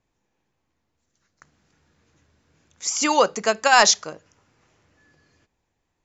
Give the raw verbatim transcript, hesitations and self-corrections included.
все ты какашка